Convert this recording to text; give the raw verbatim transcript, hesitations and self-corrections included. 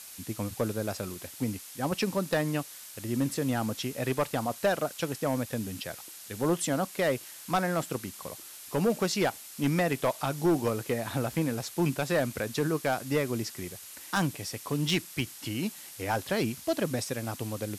come quello della salute. Quindi diamoci un contegno, ridimensioniamoci e riportiamo a terra ciò che stiamo mettendo in cielo. Rivoluzione ok, ma nel nostro piccolo. Comunque sia, in merito a Google, che alla fine la spunta sempre, Gianluca Diego li scrive: anche se con G P T e altre A I potrebbe essere nato un modello